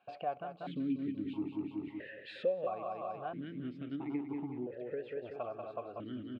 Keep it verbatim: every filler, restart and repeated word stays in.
کردم چیزی که دوست دارم. سایت من مثلا اگر بخوام وردپرس رو مثلا بسازم